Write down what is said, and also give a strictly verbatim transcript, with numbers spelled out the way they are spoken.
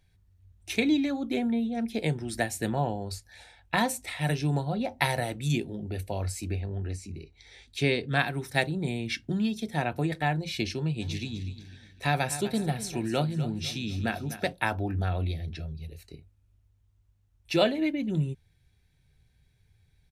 کلیله و دمنه‌ای هم که امروز دست ماست از ترجمه های عربی اون به فارسی به همون رسیده که معروف ترینش اونیه که طرفای قرن ششم هجری توسط نصرالله منشی معروف به ابوالمعالی انجام گرفته. جالبه بدونید